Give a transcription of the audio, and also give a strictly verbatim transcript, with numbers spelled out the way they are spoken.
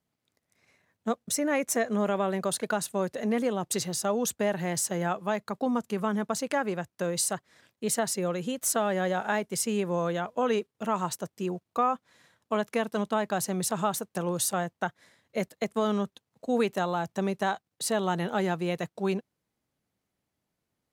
No sinä itse, Noora Vallinkoski, kasvoit nelilapsisessa uusperheessä ja vaikka kummatkin vanhempasi kävivät töissä, isäsi oli hitsaaja ja äiti siivooja, oli rahasta tiukkaa. Olet kertonut aikaisemmissa haastatteluissa, että et, et voinut kuvitella, että mitä sellainen ajanviete kuin